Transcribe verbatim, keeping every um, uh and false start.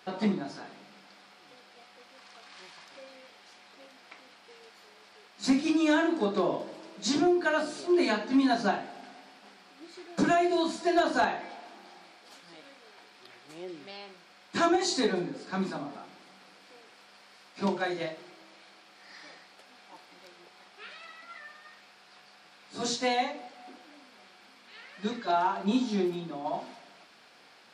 やってみなさい。責任あることを自分から進んでやってみなさい。プライドを捨てなさい。試してるんです、神様が教会で。そしてルカにじゅうにの